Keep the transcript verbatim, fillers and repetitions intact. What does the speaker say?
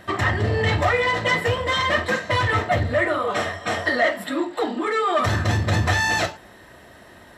Let's do